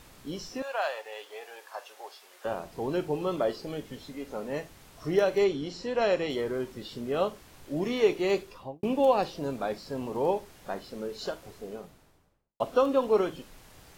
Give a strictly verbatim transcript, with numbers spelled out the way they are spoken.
이스라엘의 예를 가지고 오십니다. 오늘 본문 말씀을 주시기 전에 구약의 이스라엘의 예를 드시며 우리에게 경고하시는 말씀으로 말씀을 시작하세요. 어떤 경고를 주,